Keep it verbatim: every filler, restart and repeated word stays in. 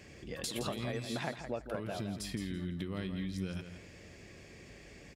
Yes, well, I have max luck right now. Potion two, do I use that?